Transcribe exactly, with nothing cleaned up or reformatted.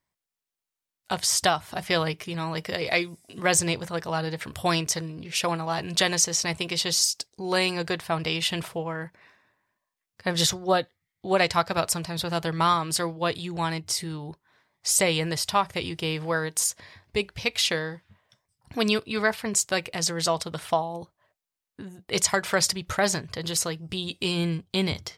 of stuff. I feel like, you know, like I, I resonate with like a lot of different points, and you're showing a lot in Genesis, and I think it's just laying a good foundation for kind of just what what I talk about sometimes with other moms, or what you wanted to say in this talk that you gave, where it's big picture. When you, you referenced like as a result of the fall, it's hard for us to be present and just like be in in it,